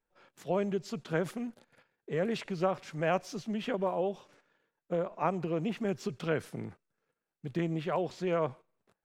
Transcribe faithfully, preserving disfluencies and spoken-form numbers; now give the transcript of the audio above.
Freunde zu treffen. Ehrlich gesagt schmerzt es mich aber auch, äh, andere nicht mehr zu treffen, mit denen ich auch sehr